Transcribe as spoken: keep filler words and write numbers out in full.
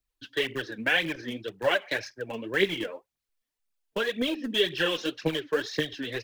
newspapers and magazines are broadcasting them on the radio. What it means to be a journalist of the twenty-first century has